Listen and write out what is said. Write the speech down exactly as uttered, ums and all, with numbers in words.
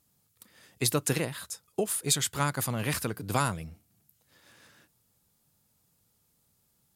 Is dat terecht of is er sprake van een rechterlijke dwaling?